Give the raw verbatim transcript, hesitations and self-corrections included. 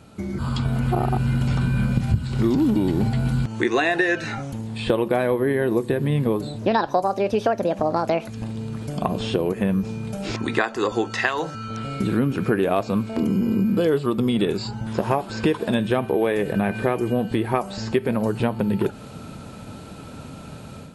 Ooh. We landed. Shuttle guy over here looked at me and goes, "You're not a pole vaulter, you're too short to be a pole vaulter." I'll show him. We got to the hotel. These rooms are pretty awesome. There's where the meat is. It's a hop, skip, and a jump away, and I probably won't be hop, skipping, or jumping to get